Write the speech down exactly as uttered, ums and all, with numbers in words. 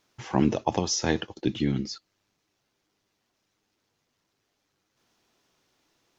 from the other side of the dunes.